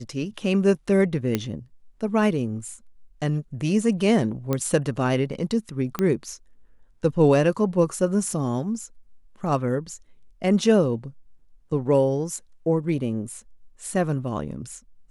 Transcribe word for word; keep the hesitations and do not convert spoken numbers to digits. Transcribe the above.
came the third division, the writings, and these again were subdivided into three groups: the poetical books of the Psalms, Proverbs, and Job, the rolls or readings, seven volumes.